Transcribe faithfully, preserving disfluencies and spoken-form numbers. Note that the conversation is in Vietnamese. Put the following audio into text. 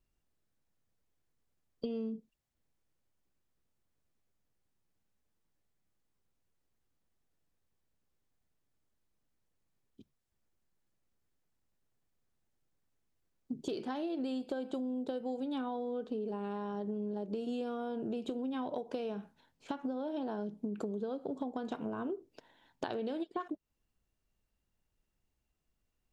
Ừ. Chị thấy đi chơi chung chơi vui với nhau thì là là đi ờ, đi chung với nhau ok à, khác giới hay là cùng giới cũng không quan trọng lắm, tại vì nếu như khác